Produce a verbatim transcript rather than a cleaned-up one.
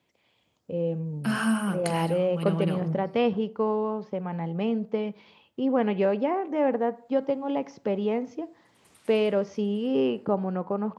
em, Ah, crear claro. eh, Bueno, contenido bueno. estratégico semanalmente. Y bueno, yo ya de verdad, yo tengo la experiencia, pero sí, como no conozco